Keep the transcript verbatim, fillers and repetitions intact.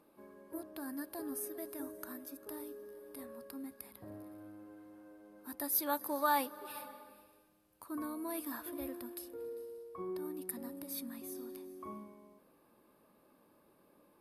もっとあなたのすべてを感じたいって求めてる。私は怖い。この思いが溢れるとき、どうにかなってしまいそうで。